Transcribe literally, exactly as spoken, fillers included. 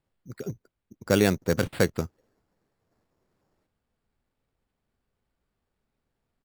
ca- caliente, perfecto.